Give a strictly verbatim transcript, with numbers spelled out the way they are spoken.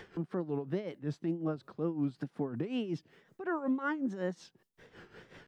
for a little bit. This thing was closed for days, but it reminds us